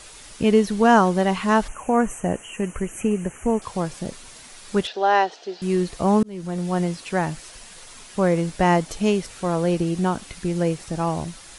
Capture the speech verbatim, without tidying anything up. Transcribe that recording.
It is well that a half corset should precede the full corset, which last is used only when one is dressed, for it is bad taste for a lady not to be laced at all.